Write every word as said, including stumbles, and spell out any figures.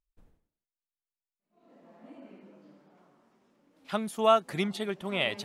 향수와 그림책을 통해